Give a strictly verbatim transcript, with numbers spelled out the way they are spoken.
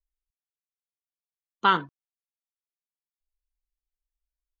パン